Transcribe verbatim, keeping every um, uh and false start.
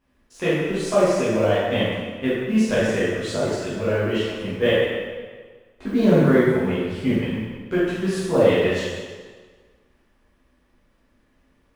Say precisely what I think, at least I say precisely what I wish to convey. To be ungrateful may be human, but to display it is